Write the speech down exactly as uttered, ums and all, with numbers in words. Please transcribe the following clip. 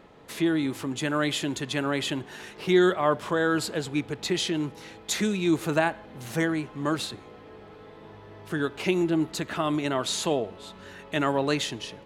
fear you from generation to generation. Hear our prayers as we petition to you for that very mercy, for your kingdom to come in our souls, in our relationships.